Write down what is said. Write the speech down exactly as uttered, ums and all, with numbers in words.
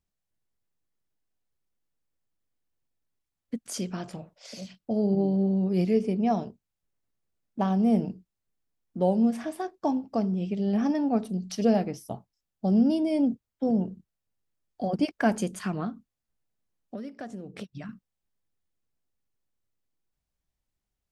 그치, 맞아. 어, 예를 들면 나는 너무 사사건건 얘기를 하는 걸 좀 줄여야겠어. 언니는 좀 어디까지 참아? 어디까지는 오케이야?